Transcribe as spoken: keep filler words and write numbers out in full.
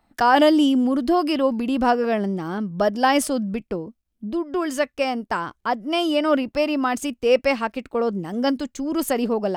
ಕಾರಲ್ಲಿ ಮುರ್ದ್ಹೋಗಿರೋ ಬಿಡಿಭಾಗಗಳ್ನ ಬದ್ಲಾಯ್ಸೋದ್ ಬಿಟ್ಟು ದುಡ್ಡ್ ಉಳ್ಸಕ್ಕೆ ಅಂತ ಅದ್ನೇ ಏನೋ ರಿಪೇರಿ ಮಾಡ್ಸಿ ತೇಪೆ ಹಾಕಿಟ್ಕೊಳೋದು ನಂಗಂತೂ ಚೂರೂ ಸರಿಹೋಗಲ್ಲ.